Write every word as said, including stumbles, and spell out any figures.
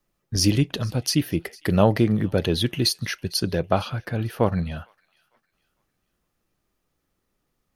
Sie liegt am Pazifik, genau gegenüber der südlichsten Spitze der Baja California.